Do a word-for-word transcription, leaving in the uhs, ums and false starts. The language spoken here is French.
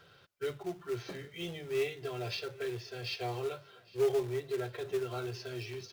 Le couple fut inhumé dans la chapelle Saint-Charles-Borromée de la cathédrale Saint-Just